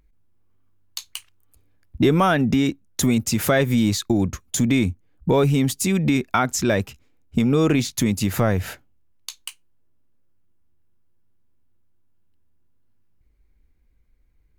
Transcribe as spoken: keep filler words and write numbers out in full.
di man dey twenty-five years old today but him still dey act like him no reach twenty-five.